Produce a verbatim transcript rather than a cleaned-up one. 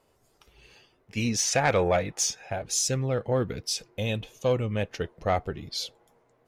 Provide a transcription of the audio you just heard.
These satellites have similar orbits and photometric properties.